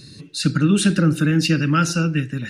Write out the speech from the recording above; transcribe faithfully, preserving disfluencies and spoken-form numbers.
Se produce transferencia de masa desde la